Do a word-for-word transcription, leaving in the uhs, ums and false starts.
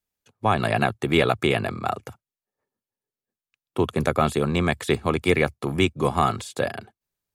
Vainaja näytti vielä pienemmältä. Tutkintakansion nimeksi oli kirjattu Viggo Hansen.